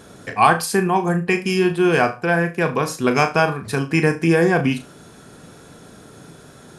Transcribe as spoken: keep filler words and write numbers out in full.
आठ से नौ घंटे की ये जो यात्रा है, क्या बस लगातार चलती रहती है या बीच?